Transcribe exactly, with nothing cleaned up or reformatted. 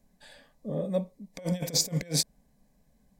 No pewnie też ten pierwszy